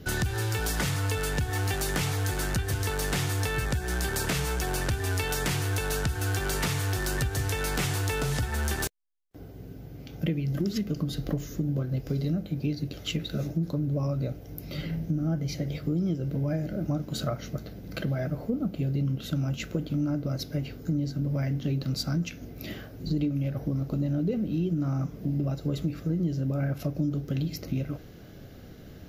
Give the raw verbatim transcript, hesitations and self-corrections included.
Привіт, друзі! Спілкуємося про футбольний поєдинок, який закінчився рахунком два один. На десятій хвилині забиває Маркус Рашфорд. Відкриває рахунок і один нуль все матч. Потім на двадцять п'ятій хвилині забиває Джейдон Санчо. Зрівнює рахунок один один. І на двадцять восьмій хвилині забирає Факундо Пелістрі.